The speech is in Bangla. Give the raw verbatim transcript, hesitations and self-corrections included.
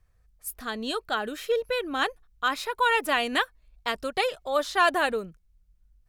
স্থানীয় কারুশিল্পের মান আশা করা যায় না এতটাই অসাধারণ!